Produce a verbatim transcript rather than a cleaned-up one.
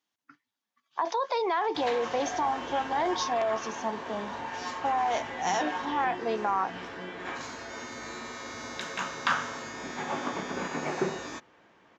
I thought they navigated based on Vermilion trails or something, but apparently not.